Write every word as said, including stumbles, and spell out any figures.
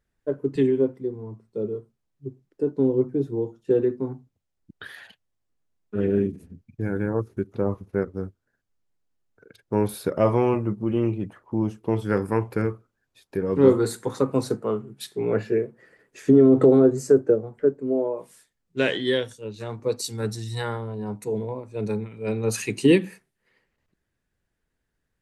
À côté du lac Léman tout à l'heure. Donc, peut-être on aurait pu se voir. Tu y allais quand? Et j'y allais un peu tard, vers, euh, je pense, avant le bowling, et du coup, je pense vers vingt heures, j'étais Ouais, là-bas. bah, c'est pour ça qu'on s'est pas vu. Parce que moi, j'ai j'ai fini mon tournoi à dix-sept heures. En fait, moi, là, hier, j'ai un pote, il m'a dit, viens, il y a un tournoi, viens dans dans notre équipe.